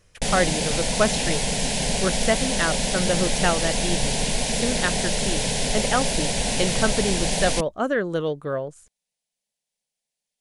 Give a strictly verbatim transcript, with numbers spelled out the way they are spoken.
party of equestrians were setting out from the hotel that evening, soon after tea, and Elsie, in company with several other little girls,